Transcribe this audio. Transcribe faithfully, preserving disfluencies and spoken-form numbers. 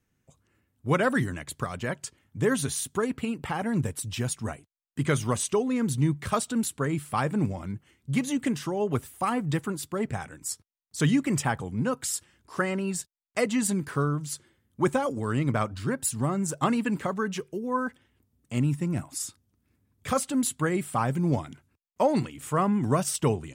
Whatever your next project, there's a spray paint pattern that's just right. Because Rust-Oleum's new Custom Spray five in one gives you control with five different spray patterns. So you can tackle nooks, crannies, edges, and curves without worrying about drips, runs, uneven coverage, or anything else. Custom Spray five in one. Only from Rust-Oleum.